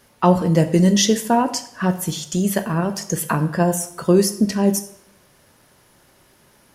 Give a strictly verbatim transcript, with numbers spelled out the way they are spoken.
Auch in der Binnenschifffahrt hat sich diese Art des Ankers größtenteils